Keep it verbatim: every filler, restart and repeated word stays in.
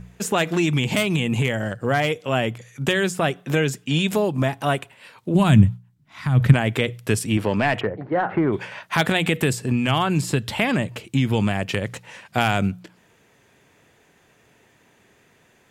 just like leave me hanging here, right? Like there's like there's evil ma- like one, how can I get this evil magic? Yeah. Two, how can I get this non-satanic evil magic? Um